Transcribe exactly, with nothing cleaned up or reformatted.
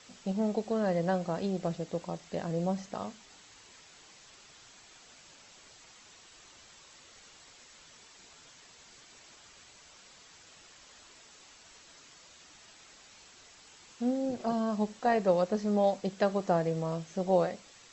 日本国内でなんかいい場所とかってありました？うん、ああ、北海道、私も行ったことあります。すごい。